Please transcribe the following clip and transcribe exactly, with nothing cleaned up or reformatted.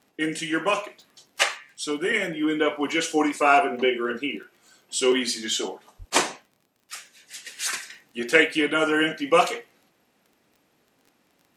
into your bucket. So then you end up with just forty-five and bigger in here. So easy to sort. You take you another empty bucket.